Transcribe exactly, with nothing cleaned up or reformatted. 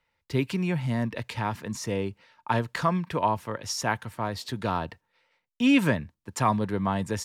Take in your hand a calf and say, I have come to offer a sacrifice to God. Even, the Talmud reminds us,